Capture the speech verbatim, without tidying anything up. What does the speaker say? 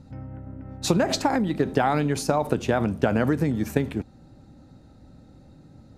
So next time you get down on yourself that you haven't done everything you think you're